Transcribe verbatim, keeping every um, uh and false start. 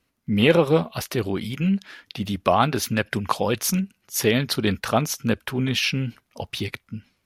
Mehrere Asteroiden, die die Bahn des Neptun kreuzen, zählen zu den transneptunischen Objekten.